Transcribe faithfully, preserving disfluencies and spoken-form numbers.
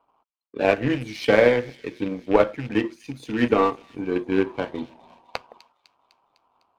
La rue du Cher est une voie publique située dans le de Paris.